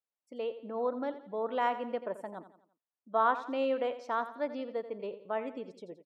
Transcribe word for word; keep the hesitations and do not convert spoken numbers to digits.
ിലെ normal ബോർലാഗിന്റെ പ്രസംഗം വാർഷ്ണേയുടെ ശാസ്ത്രജീവിതത്തിന്റെ വഴി തിരിച്ചുവിട്ടു.